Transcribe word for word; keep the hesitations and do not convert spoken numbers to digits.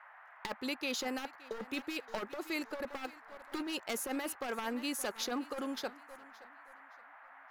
ऍप्लिकेशनात O T P autofill करपाक तुम्ही एस एम एस परवानगी सक्षम करूंक शकता.